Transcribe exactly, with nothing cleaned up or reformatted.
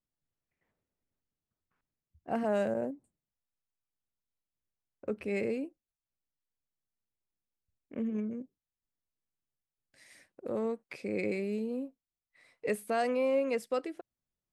Ajá, ok. Ujú, ok. ¿Están en Spotify?